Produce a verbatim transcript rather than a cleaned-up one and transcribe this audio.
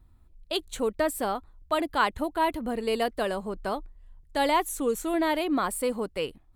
एक छोटंसं पण काठोकाठ भरलेलं तळं होतं, तळ्यात सुळसुळणारे मासे होते.